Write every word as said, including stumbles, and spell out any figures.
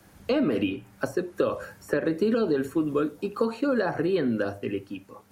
Emery aceptó, se retiró del fútbol y cogió las riendas del equipo.